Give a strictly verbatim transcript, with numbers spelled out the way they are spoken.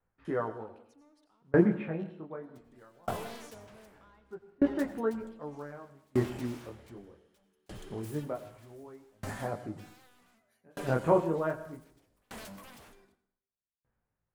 see our world. Maybe change the way we see our lives. Specifically around the issue of joy. When we think about joy and happiness. And I told you last week,